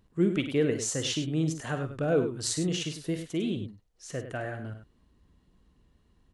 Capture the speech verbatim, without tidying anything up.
Ruby Gillis says she means to have a beau as soon as she's fifteen, said Diana.